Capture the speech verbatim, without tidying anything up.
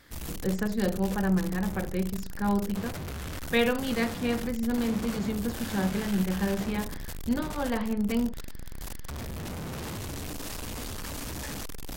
esta ciudad como para manejar, aparte de que es caótica. Pero mira que precisamente yo siempre escuchaba que la gente acá decía, no, la gente en